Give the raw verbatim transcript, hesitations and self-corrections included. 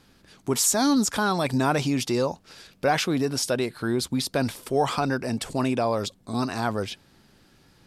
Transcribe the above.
which sounds kind of like not a huge deal, but actually we did the study at Cruise. We spend four hundred twenty dollars on average